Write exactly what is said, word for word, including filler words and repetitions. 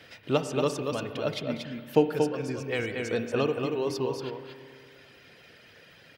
lost lots of money to actually focus on these areas, and a lot of people also